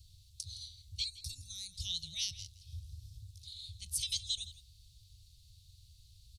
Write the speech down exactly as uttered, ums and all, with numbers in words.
Then King Lion called the rabbit. The timid little